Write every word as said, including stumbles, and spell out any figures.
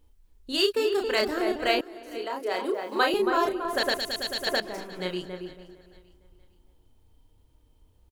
ఏకైక ప్రధాన ప్రయత్న శిలాజాలు మయన్మార్ సందర్శించినవి.